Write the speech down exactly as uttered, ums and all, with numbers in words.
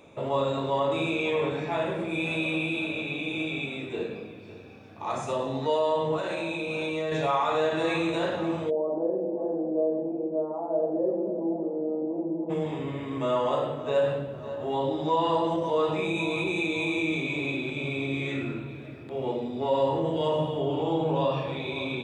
هو الغني الحميد عسى الله أن يجعل بينكم وبين الذين عاديتم منهم مودة والله قدير والله غفور رحيم.